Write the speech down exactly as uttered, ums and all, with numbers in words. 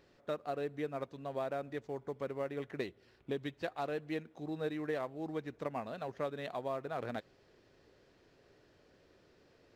Arabia നടത്തുന്ന വാരാന്ത്യ photo പരിപാടികൾക്കിടെ ലഭിച്ച Arabian കുറുനരിയുടെ അപൂർവ ചിത്രമാണ് നൌഷാദിനെ അവാർഡിന് അർഹനാക്കി.